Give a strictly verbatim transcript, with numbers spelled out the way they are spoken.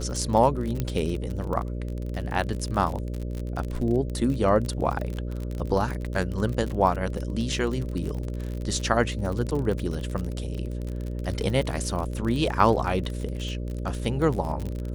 was a small green cave in the rock, and at its mouth, a pool two yards wide, a black and limpid water that leisurely wheeled, discharging a little rivulet from the cave, and in it I saw three owl-eyed fish, a finger long,